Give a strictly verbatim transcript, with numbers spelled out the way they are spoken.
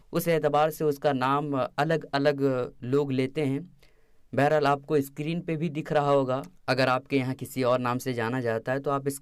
उस एतबार से उसका नाम अलग अलग लोग लेते हैं। बहरहाल आपको स्क्रीन पे भी दिख रहा होगा। अगर आपके यहाँ किसी और नाम से जाना जाता है तो आप